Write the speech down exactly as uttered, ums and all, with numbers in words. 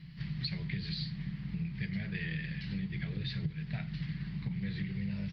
Pensavo que és un tema d'un indicador de seguretat. Com més il·luminada